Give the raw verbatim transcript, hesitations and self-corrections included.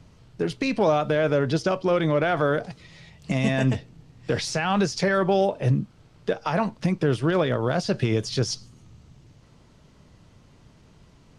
there's people out there that are just uploading whatever, and their sound is terrible, and I don't think there's really a recipe. It's just